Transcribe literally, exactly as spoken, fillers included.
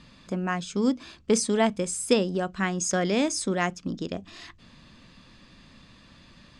مشهود به صورت سه یا پنج ساله صورت میگیره.